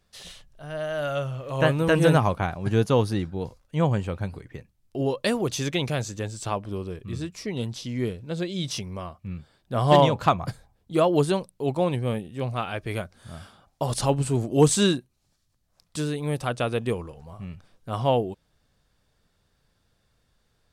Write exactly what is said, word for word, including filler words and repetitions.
呃，哦、但但真的好看，我觉得咒是一部，因为我很喜欢看鬼片。我哎、欸，我其实跟你看的时间是差不多的，嗯、也是去年七月，那时候疫情嘛，嗯，然后你有看吗？有啊，我是用我跟我女朋友用她 iPad 看，嗯、哦，超不舒服。我是就是因为她家在六楼嘛，嗯，然后我